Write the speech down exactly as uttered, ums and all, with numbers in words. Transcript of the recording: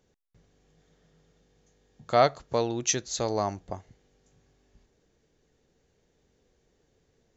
как получится лампа